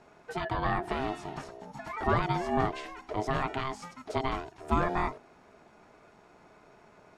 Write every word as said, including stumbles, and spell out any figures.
tickle our fancies quite as much as our guest today, former